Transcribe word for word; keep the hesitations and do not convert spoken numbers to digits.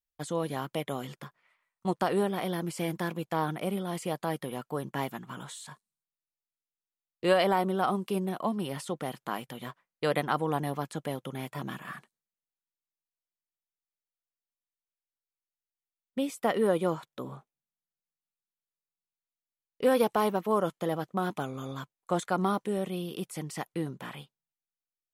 suojaa pedoilta, mutta yöllä elämiseen tarvitaan erilaisia taitoja kuin päivänvalossa. Yöeläimillä onkin omia supertaitoja, joiden avulla ne ovat sopeutuneet hämärään. Mistä yö johtuu? Yö ja päivä vuorottelevat maapallolla, koska maa pyörii itsensä ympäri.